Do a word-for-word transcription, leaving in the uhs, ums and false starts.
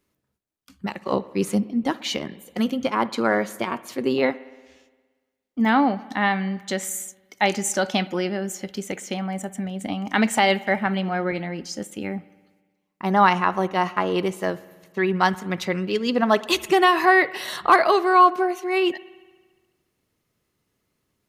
Medical recent inductions. Anything to add to our stats for the year? No, um, just I just still can't believe it was fifty-six families. That's amazing. I'm excited for how many more we're going to reach this year. I know I have like a hiatus of three months of maternity leave, and I'm like, it's going to hurt our overall birth rate.